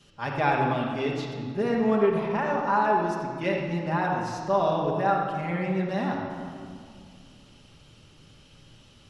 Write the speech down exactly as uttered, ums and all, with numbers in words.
I got him unhitched and then wondered how I was to get him out of the stall without carrying him out.